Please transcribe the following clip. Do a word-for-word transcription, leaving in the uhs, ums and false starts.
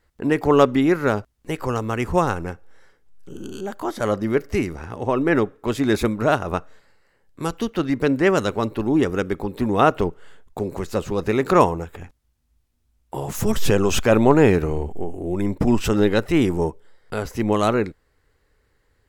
né con la birra né con la marijuana. La cosa la divertiva, o almeno così le sembrava, ma tutto dipendeva da quanto lui avrebbe continuato con questa sua telecronaca. O forse è lo schermo nero, o un impulso negativo a stimolare